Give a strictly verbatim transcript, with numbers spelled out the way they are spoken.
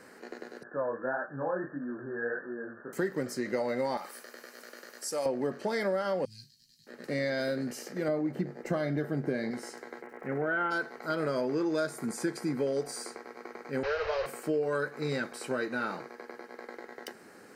So that noise that you hear is the frequency going off. So we're playing around with it, and you know, we keep trying different things, and we're at, I don't know, a little less than sixty volts, and we're at about four amps right now.